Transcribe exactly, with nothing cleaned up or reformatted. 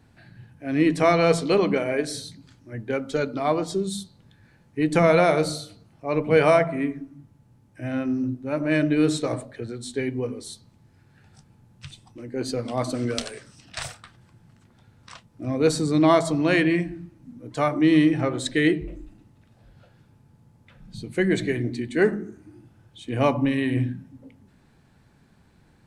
And he taught us little guys, like Deb said, novices. He taught us how to play hockey, and that man knew his stuff because it stayed with us. Like I said, awesome guy. Now this is an awesome lady that taught me how to skate. She's a figure skating teacher. She helped me